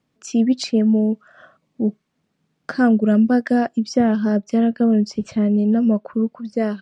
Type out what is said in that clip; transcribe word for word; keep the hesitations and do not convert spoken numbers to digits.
biciye mu bukangurambaga ibyaha byaragabanutse cyane n'amakuru ku byaha.